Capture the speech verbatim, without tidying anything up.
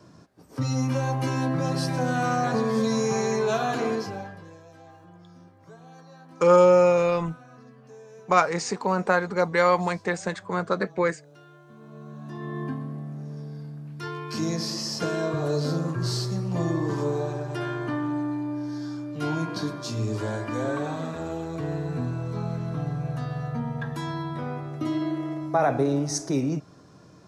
Uh, bah, esse comentário do Gabriel é muito interessante comentar depois. Que esse céu azul se mova muito devagar. Parabéns, querido.